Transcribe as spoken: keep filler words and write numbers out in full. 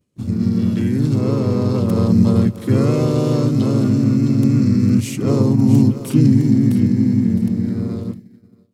لها مكانا شرقيا.